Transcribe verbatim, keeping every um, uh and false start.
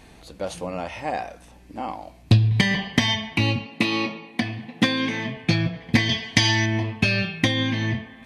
It's the best one I have now.